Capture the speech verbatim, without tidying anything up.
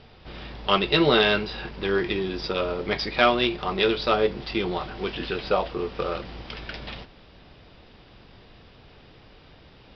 On the inland, there is uh, Mexicali. On the other side, Tijuana, which is just south of uh,